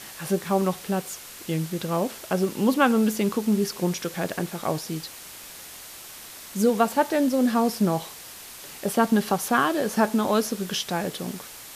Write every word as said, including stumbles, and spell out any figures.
hast du kaum noch Platz irgendwie drauf. Also muss man so ein bisschen gucken, wie das Grundstück halt einfach aussieht. So, was hat denn so ein Haus noch? Es hat eine Fassade, es hat eine äußere Gestaltung.